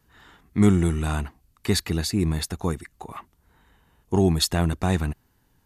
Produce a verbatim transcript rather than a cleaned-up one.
myllyllään keskellä siimeistä koivikkoa. Ruumis täynnä päivän